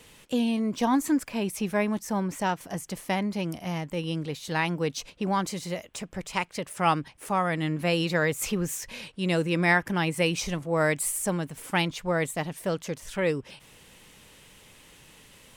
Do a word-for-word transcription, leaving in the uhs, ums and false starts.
In Johnson's case, he very much saw himself as defending uh, the English language. He wanted to, to protect it from foreign invaders. He was, you know, the Americanization of words, some of the French words that had filtered through.